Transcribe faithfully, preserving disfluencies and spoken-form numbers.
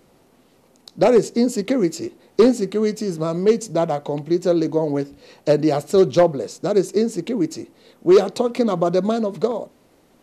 That is insecurity. Insecurity is my mates that are completely gone with and they are still jobless. That is insecurity. We are talking about the man of God.